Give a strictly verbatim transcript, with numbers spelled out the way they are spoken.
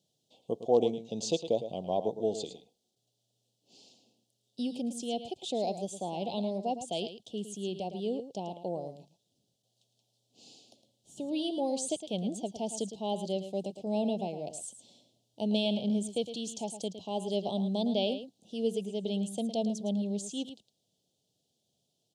Reporting in Sitka, I'm Robert Woolsey. You can see a picture of the slide on our website, k c a w dot org. Three more Sitkans have tested positive for the coronavirus. A man in his fifties tested positive on Monday. He was exhibiting symptoms when he received